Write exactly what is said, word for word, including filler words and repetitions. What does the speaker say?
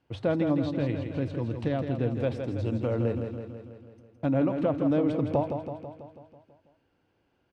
We're standing on the stage, a place called the Theater des Westens in Berlin. And I looked up and there was the bot.